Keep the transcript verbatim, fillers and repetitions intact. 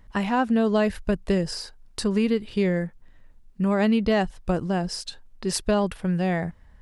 I have no life but this, to lead it here, nor any death but lest, dispelled from there,